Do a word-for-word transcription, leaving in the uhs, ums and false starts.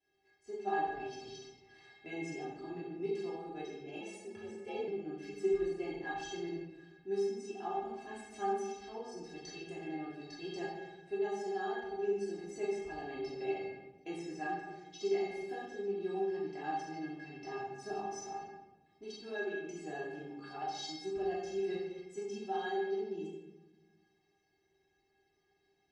sind wahlberechtigt. Wenn sie am kommenden Mittwoch über die nächsten Präsidenten und Vizepräsidenten abstimmen, müssen sie auch noch fast zwanzigtausend Vertreterinnen und Vertreter für National-, Provinz- und Bezirksparlamente wählen. Insgesamt steht eine Viertelmillion Kandidatinnen und Kandidaten zur Auswahl. Nicht nur wegen dieser demokratischen Superlative sind die Wahlen in den nächsten